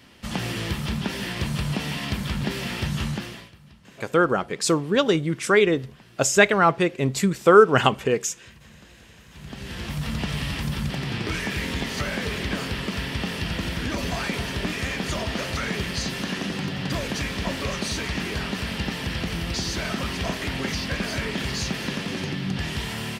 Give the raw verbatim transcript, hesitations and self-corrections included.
A third round pick. So really you traded a second round pick and two third round picks.